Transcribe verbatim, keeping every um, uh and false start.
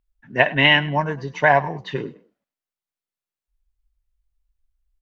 That man wanted to travel too.